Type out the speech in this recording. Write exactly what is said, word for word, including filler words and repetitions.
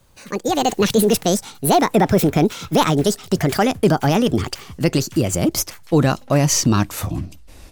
Und ihr werdet nach diesem Gespräch selber überprüfen können, wer eigentlich die Kontrolle über euer Leben hat. Wirklich ihr selbst oder euer Smartphone?